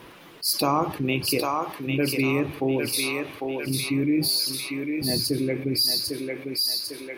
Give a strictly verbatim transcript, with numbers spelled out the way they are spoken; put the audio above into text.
Stark naked, Stark naked, under bare force, in furious, natural